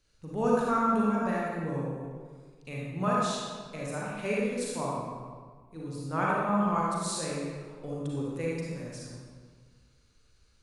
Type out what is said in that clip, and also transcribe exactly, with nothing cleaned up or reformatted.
The boy climbed on my back and rode, and much as I hated his father, it was not in my heart to say or do a thing to vex him.